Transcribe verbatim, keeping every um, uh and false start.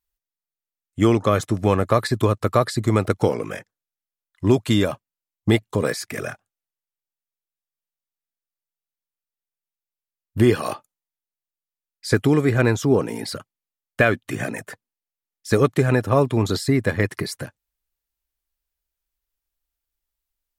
Julkaistu vuonna kaksituhattakaksikymmentäkolme. Lukija Mikko Leskelä. Viha. Se tulvi hänen suoniinsa, täytti hänet. Se otti hänet haltuunsa siitä hetkestä.